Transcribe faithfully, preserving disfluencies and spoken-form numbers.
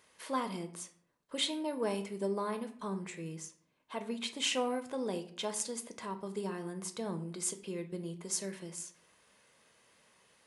Flatheads, pushing their way through the line of palm trees, had reached the shore of the lake just as the top of the island's dome disappeared beneath the surface.